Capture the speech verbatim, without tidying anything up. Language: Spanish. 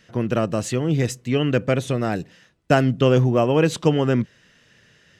contratación y gestión de personal, tanto de jugadores como de